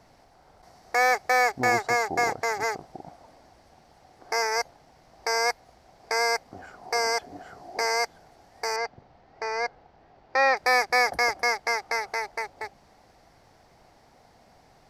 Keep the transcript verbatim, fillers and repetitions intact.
Много светло, очень светло. Не шевелится, не шевелится.